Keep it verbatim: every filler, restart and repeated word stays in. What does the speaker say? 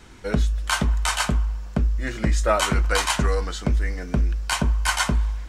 First, usually start with a bass drum or something and